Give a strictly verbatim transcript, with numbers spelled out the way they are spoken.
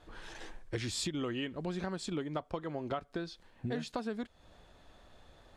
Έχεις συλλογή, όπως είχαμε συλλογή τα Pokemon κάρτες, έχεις τα σε